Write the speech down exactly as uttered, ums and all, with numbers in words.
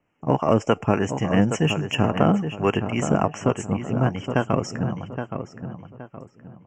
Auch aus der palästinensischen Charta wurde dieser Absatz noch immer nicht herausgenommen.